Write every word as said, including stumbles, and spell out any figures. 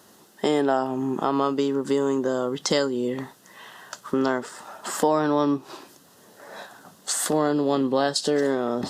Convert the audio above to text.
And um, I'm going to be reviewing the Retaliator from Nerf. four in one four in one blaster, uh,